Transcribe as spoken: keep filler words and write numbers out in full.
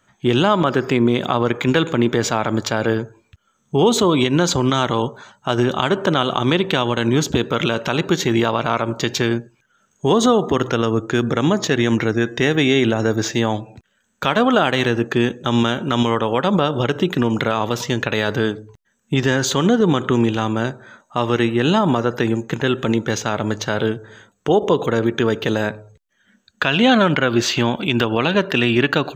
எல்லா மதத்தையுமே அவர் கிண்டல் பண்ணி பேச ஆரம்பித்தார். ஓசோ என்ன சொன்னாரோ அது அடுத்த நாள் அமெரிக்காவோட நியூஸ் பேப்பரில் தலைப்புச் செய்தியாக வர ஆரம்பிச்சிச்சு. ஓசோவை பொறுத்தளவுக்கு பிரம்மச்சரியம்ன்றது தேவையே இல்லாத விஷயம். கடவுளை அடைகிறதுக்கு நம்ம நம்மளோட உடம்பை வருத்திக்கணுன்ற அவசியம் கிடையாது. இதை சொன்னது மட்டும் இல்லாமல் அவர் எல்லா மதத்தையும் கிண்டல் பண்ணி பேச ஆரம்பித்தார். போப்பை கூட விட்டு வைக்கலை. கல்யாணன்ற விஷயம் இந்த உலகத்திலே இருக்க